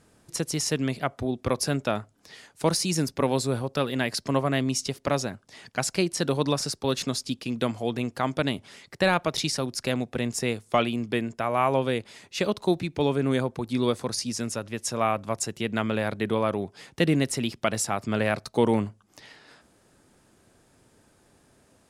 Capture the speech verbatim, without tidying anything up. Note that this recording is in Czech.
třicet sedm celá pět procenta. Four Seasons provozuje hotel i na exponovaném místě v Praze. Cascade se dohodla se společností Kingdom Holding Company, která patří saúdskému princi Fahd bin Találovi, že odkoupí polovinu jeho podílu ve Four Seasons za dvě celá dvacet jedna miliardy dolarů, tedy necelých padesát miliard korun.